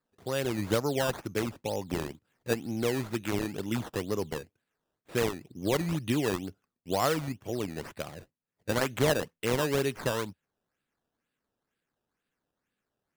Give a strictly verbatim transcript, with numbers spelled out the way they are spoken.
planet who's ever watched a baseball game and knows the game at least a little bit, saying, what are you doing? Why are you pulling this guy? And I get it. Analytics are